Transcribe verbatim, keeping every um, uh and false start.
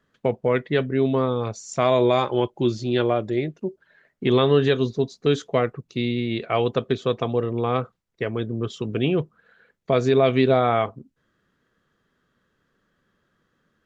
a porta e abriu uma sala lá, uma cozinha lá dentro. E lá onde eram os outros dois quartos que a outra pessoa tá morando lá, que é a mãe do meu sobrinho, fazer lá virar